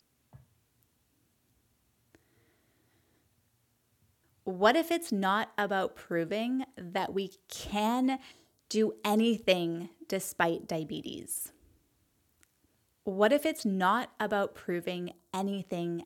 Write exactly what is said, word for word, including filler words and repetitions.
What if it's not about proving that we can do anything despite diabetes? What if it's not about proving anything